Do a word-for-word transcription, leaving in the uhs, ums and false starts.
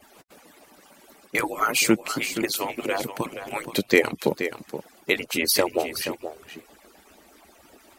Eu acho que eles vão durar por muito tempo, ele disse ao monge.